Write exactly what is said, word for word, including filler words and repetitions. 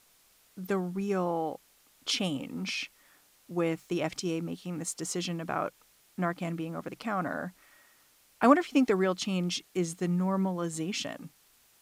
the real change with the F D A making this decision about Narcan being over the counter, I wonder if you think the real change is the normalization